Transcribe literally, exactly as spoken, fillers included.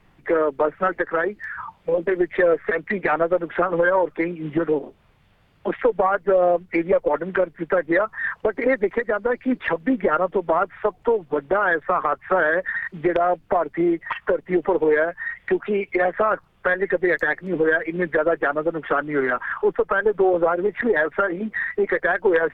ਇੱਕ ਬੱਸ ਨਾਲ ਟਕਰਾਈ, ਉਹਦੇ ਵਿੱਚ ਸੈਂਤੀ ਜਾਨਾਂ ਦਾ ਨੁਕਸਾਨ ਹੋਇਆ ਔਰ ਕਈ ਇੰਜਰਡ ਹੋ। ਉਸ ਤੋਂ ਬਾਅਦ ਏਰੀਆ ਕਾਰਡਨ ਕਰ ਦਿੱਤਾ ਗਿਆ। ਬਟ ਇਹ ਦੇਖਿਆ ਜਾਂਦਾ ਕਿ ਛੱਬੀ ਗਿਆਰਾਂ ਤੋਂ ਬਾਅਦ ਸਭ ਤੋਂ ਵੱਡਾ ਐਸਾ ਹਾਦਸਾ ਹੈ ਜਿਹੜਾ ਭਾਰਤੀ ਧਰਤੀ ਉੱਪਰ ਹੋਇਆ, ਕਿਉਂਕਿ ਐਸਾ ਪਹਿਲੇ ਕਦੇ ਅਟੈਕ ਨਹੀਂ ਹੋਇਆ, ਇੰਨੇ ਜ਼ਿਆਦਾ ਜਾਨਾਂ ਦਾ ਨੁਕਸਾਨ ਨਹੀਂ ਹੋਇਆ। ਉਸ ਤੋਂ ਪਹਿਲੇ ਦੋ ਹਜ਼ਾਰ ਵਿੱਚ ਵੀ ਐਸਾ ਹੀ ਇੱਕ ਅਟੈਕ ਹੋਇਆ